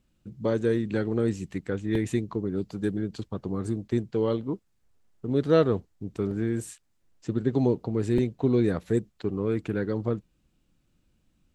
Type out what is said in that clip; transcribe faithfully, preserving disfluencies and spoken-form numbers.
vaya y le haga una visitica así de cinco minutos, diez minutos para tomarse un tinto o algo, es muy raro. Entonces, se pierde como, como ese vínculo de afecto, ¿no? De que le hagan falta